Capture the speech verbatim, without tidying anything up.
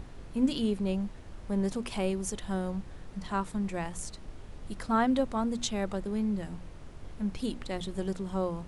In the evening, when little Kay was at home and half undressed, he climbed up on the chair by the window and peeped out of the little hole.